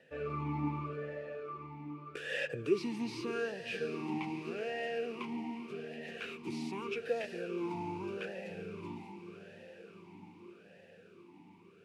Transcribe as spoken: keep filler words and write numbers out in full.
And this is the sideshow, the soundtrack of your life.